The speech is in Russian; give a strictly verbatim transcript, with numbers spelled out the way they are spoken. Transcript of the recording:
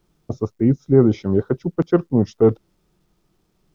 состоит в следующем. Я хочу подчеркнуть, что это